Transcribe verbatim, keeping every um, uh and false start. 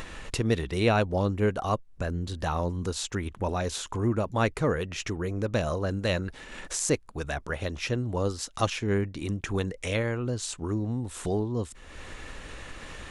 Timidity, I wandered up and down the street while I screwed up my courage to ring the bell, and then, sick with apprehension, was ushered into an airless room full of